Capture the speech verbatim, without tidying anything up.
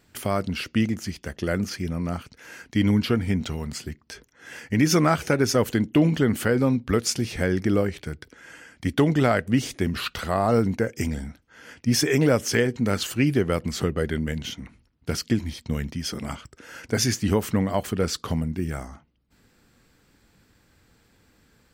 Faden spiegelt sich der Glanz jener Nacht, die nun schon hinter uns liegt. In dieser Nacht hat es auf den dunklen Feldern plötzlich hell geleuchtet. Die Dunkelheit wich dem Strahlen der Engel. Diese Engel erzählten, dass Friede werden soll bei den Menschen. Das gilt nicht nur in dieser Nacht. Das ist die Hoffnung auch für das kommende Jahr.